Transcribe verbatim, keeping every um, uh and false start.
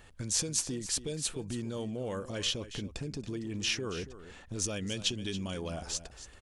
And since the expense will be no more, I shall contentedly insure it, as I mentioned in my last.